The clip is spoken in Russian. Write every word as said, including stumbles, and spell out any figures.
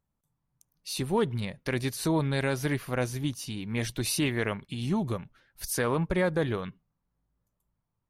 Сегодня традиционный разрыв в развитии между Севером и Югом в целом преодолен.